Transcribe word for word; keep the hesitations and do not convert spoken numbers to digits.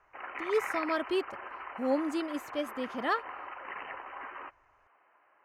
ती समर्पित home gym space देखेर